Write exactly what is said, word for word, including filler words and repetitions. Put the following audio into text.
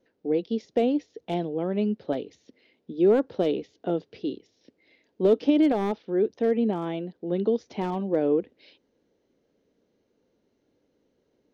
Reiki Space and Learning Place, your place of peace. Located off Route thirty-nine, Linglestown Road,